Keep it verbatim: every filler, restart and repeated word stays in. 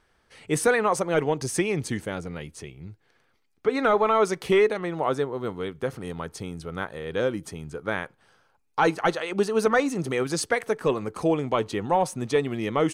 It's certainly not something I'd want to see in two thousand eighteen. But, you know, when I was a kid, I mean, I was in, definitely in my teens when that aired, early teens at that, I, I, it was it was amazing to me. It was a spectacle, and the calling by Jim Ross and the genuinely emotional